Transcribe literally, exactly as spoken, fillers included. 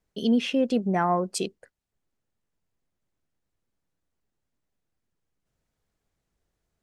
Initiative নেওয়া উচিত।